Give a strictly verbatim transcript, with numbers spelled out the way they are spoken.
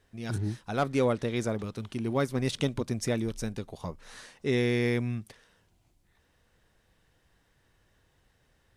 נניח, עליו דיהו על טריזה לברטון, כי לווייזמן יש כן פוטנציאל להיות סנטר כוכב.